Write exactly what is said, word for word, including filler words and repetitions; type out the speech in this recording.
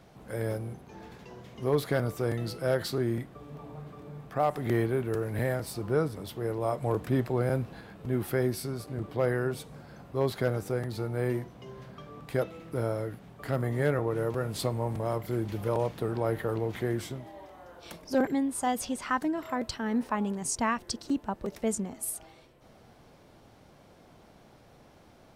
and those kind of things actually propagated or enhanced the business. We had a lot more people in, new faces, new players, those kind of things, and they kept uh, coming in or whatever, and some of them obviously developed or like our location. Zortman says he's having a hard time finding the staff to keep up with business.